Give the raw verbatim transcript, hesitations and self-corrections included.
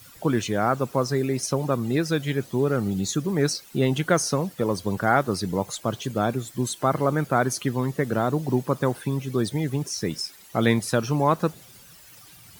Colegiado após a eleição da mesa diretora no início do mês e a indicação pelas bancadas e blocos partidários dos parlamentares que vão integrar o grupo até o fim de dois mil e vinte e seis. Além de Sérgio Mota,